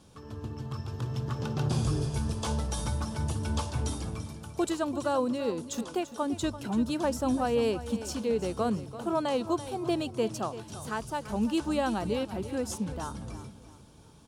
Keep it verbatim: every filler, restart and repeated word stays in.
호주 정부가 오늘 주택 건축 경기 활성화에 기치를 내건 코로나십구 팬데믹 대처 사 차 경기 부양안을 발표했습니다.